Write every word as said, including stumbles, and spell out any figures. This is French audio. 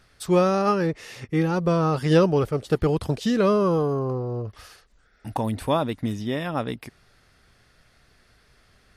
soir et, et là bah rien. Bon, on a fait un petit apéro tranquille. Hein. Encore une fois, avec Mézières, avec